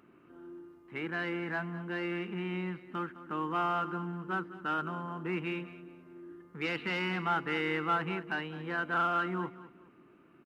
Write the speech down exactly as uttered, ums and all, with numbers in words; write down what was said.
स्थिरैरङ्गैः स्तुष्टुवागुंसस्तनूभिः व्यशेम देवहितं यदायुः